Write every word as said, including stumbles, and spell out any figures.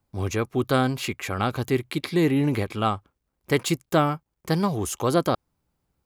म्हज्या पुतान शिक्षणाखातीर कितलें रीण घेतलां तें चिंत्तां तेन्ना हुसको जाता.